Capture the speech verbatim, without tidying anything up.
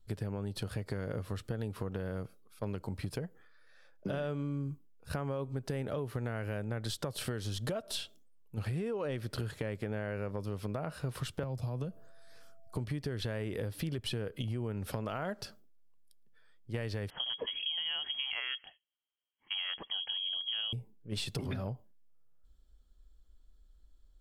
het helemaal niet zo'n gekke voorspelling voor de, van de computer. Nee. Um, gaan we ook meteen over naar, uh, naar de Stads versus Guts. Nog heel even terugkijken naar uh, wat we vandaag uh, voorspeld hadden. Computer zei uh, Philipsen, Ewan van Aert. Jij zei... Wist je toch wel?